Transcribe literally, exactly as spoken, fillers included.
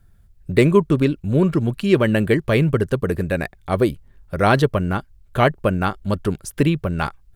டெங்குட்டுவில் மூன்று முக்கிய வண்ணங்கள் பயன்படுத்தப்படுகின்றன, அவை ராஜபன்னா, காட்பன்னா மற்றும் ஸ்த்ரிபன்னா.